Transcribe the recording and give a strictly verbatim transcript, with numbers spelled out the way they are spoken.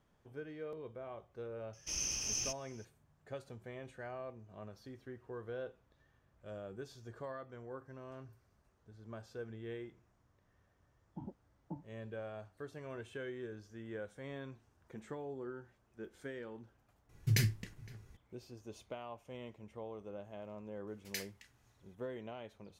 video about uh, installing the custom fan shroud on a C three Corvette. Uh, this is the car I've been working on. This is my seventy-eight. And uh, first thing I want to show you is the uh, fan controller that failed. This is the S P A L fan controller that I had on there originally. It was very nice when it